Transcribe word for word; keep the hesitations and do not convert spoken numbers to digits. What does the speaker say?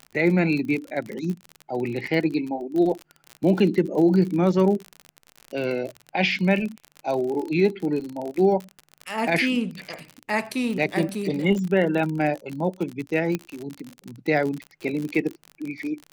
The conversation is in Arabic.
دايما اللي بيبقى بعيد او اللي خارج الموضوع ممكن تبقى وجهة نظره اشمل او رؤيته للموضوع اكيد أشمل. اكيد لكن اكيد بالنسبه لما الموقف بتاعك وانت بتاعي وانت بتتكلمي كده بتقولي فيه